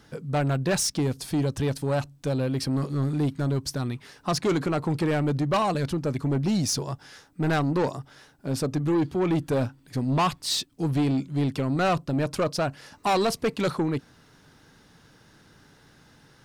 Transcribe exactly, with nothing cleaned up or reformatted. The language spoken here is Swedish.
Bernardeschi ett fyra tre två ett eller liksom någon liknande uppställning. Han skulle kunna konkurrera med Dybala, jag tror inte att det kommer bli så, men ändå. Så att det beror ju på lite liksom match och vil, vilka de möter, men jag tror att så här, alla spekulationer